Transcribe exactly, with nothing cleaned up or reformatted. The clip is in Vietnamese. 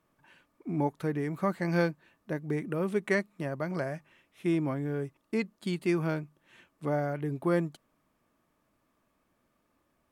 Một thời điểm khó khăn hơn, đặc biệt đối với các nhà bán lẻ khi mọi người ít chi tiêu hơn. Và đừng quên